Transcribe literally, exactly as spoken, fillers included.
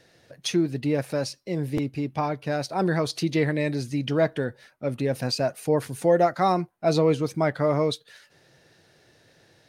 to the D F S M V P podcast. I'm your host, T J Hernandez, the director of D F S at four for four dot com. As always, with my co-host,